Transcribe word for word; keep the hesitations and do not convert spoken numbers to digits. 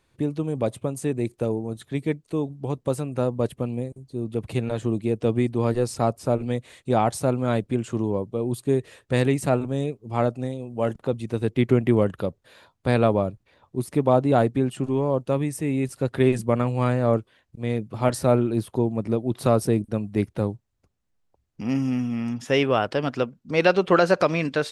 IPL तो मैं बचपन से देखता हूँ। मुझे क्रिकेट तो बहुत पसंद था बचपन में, जो जब खेलना शुरू किया तभी दो हज़ार सात साल में या आठ साल में आईपीएल शुरू हुआ। पर उसके पहले ही साल में भारत ने वर्ल्ड कप जीता था, टी ट्वेंटी वर्ल्ड कप, पहला बार। उसके बाद ही आईपीएल शुरू हुआ और तभी से ये इसका क्रेज बना हुआ है। और मैं हर साल इसको मतलब उत्साह से एकदम देखता हूँ। हम्म हम्म, हम्म, सही बात है। मतलब मेरा तो थोड़ा सा कम ही इंटरेस्ट